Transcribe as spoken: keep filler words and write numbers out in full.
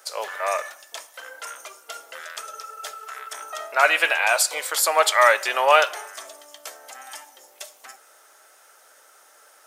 Oh god. Not even asking for so much? Alright, do you know what?